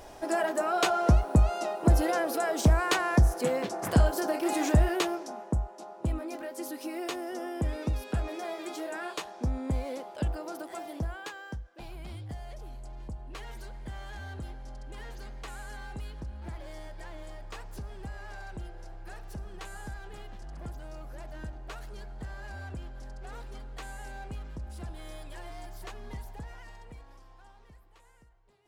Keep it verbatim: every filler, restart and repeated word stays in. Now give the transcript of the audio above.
городов, мы теряем свое счастье, стало все таки чужим, мимо не пройти сухим, вспоминаем вечерами, только воздух пахнет нами, между нами, между нами, пролетает как цунами, как цунами, воздух этот пахнет нами, пахнет нами, все меняется местами.